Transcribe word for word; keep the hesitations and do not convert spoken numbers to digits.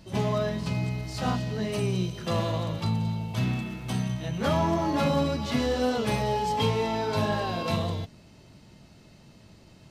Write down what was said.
Voice softly call, and no, no Jill is here at all.